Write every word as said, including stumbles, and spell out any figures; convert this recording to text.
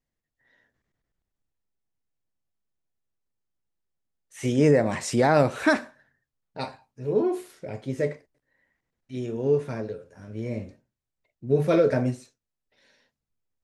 Sí, demasiado. ¡Ja! Ah, uf, aquí se... Y Búfalo también. Búfalo también.